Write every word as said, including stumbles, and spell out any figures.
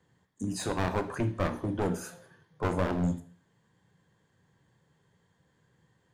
Il sera repris par Rudolf Poważny.